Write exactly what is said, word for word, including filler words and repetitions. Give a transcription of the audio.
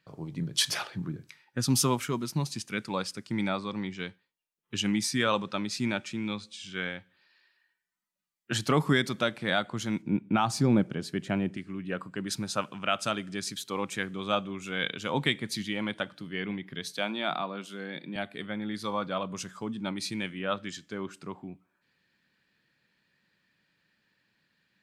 a uvidíme, čo ďalej bude. Ja som sa vo všeobecnosti stretol aj s takými názormi, že, že misia alebo tá misijná činnosť, že, že trochu je to také akože násilné presvedčanie tých ľudí, ako keby sme sa vracali kdesi v storočiach dozadu, že, že OK, keď si žijeme tak tú vieru my kresťania, ale že nejak evangelizovať alebo že chodiť na misijné výjazdy, že to je už trochu